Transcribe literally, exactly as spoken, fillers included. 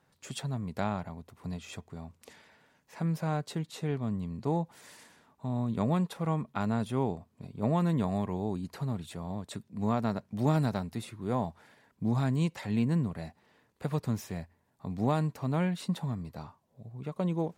추천합니다 라고 또 보내주셨고요. 삼사칠칠 번님도 어, 영원처럼 안아줘. 네, 영원은 영어로 이터널이죠. 즉 무한하다, 무한하다는 뜻이고요. 무한히 달리는 노래 페퍼톤스의 무한터널 신청합니다. 오, 약간 이거